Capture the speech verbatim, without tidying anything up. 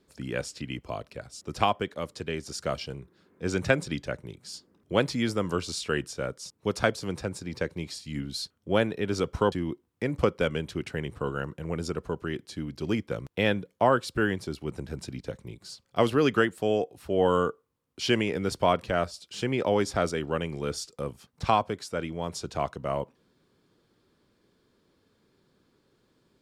the S T D podcast. The topic of today's discussion is intensity techniques. When to use them versus straight sets, what types of intensity techniques to use, when it is appropriate to input them into a training program, and when is it appropriate to delete them, and our experiences with intensity techniques. I was really grateful for Shimmy in this podcast. Shimmy always has a running list of topics that he wants to talk about.